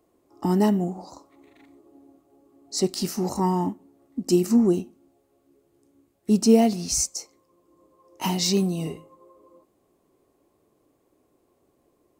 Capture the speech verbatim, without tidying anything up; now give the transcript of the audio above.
en amour, ce qui vous rend dévoué, idéaliste, ingénieux.